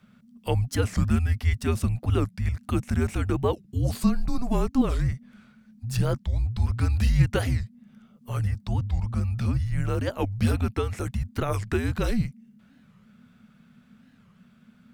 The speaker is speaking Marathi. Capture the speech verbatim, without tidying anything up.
आमच्या सदनिकेच्या संकुलातील कचऱ्याचा डबा ओसंडून वाहतो आहे, ज्यातून दुर्गंधी येत आहे आणि तो दुर्गंध येणाऱ्या अभ्यागतांसाठी त्रासदायक आहे.